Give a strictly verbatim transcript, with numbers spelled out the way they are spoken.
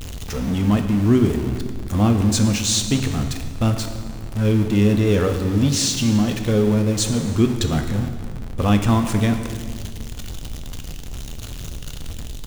You might be ruined, and I wouldn't so much as speak about it, but, oh dear dear, at least you might go where they smoke good tobacco, but I can't forget them.